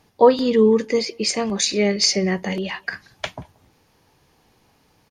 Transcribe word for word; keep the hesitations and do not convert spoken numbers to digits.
Ohi hiru urtez izango ziren senatariak.